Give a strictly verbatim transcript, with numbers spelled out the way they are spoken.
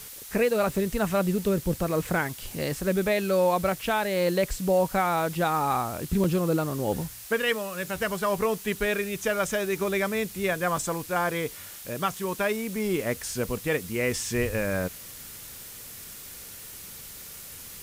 credo che la Fiorentina farà di tutto per portarla al Franchi. Eh, sarebbe bello abbracciare l'ex Boca già il primo giorno dell'anno nuovo. Vedremo. Nel frattempo siamo pronti per iniziare la serie dei collegamenti. Andiamo a salutare eh, Massimo Taibi, ex portiere D S. Eh,